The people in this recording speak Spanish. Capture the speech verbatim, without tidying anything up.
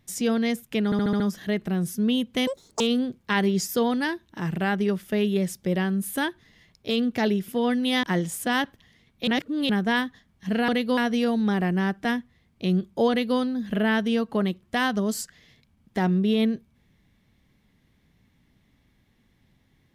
que nos, nos retransmiten en Arizona a Radio Fe y Esperanza, en California al S A T, en Canadá Radio Maranata, en Oregon Radio Conectados, también